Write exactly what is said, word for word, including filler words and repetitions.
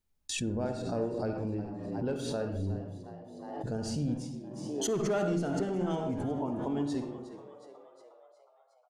revise arrow icon on the left side here. You can see it. So try this and tell me how it works on the comment section.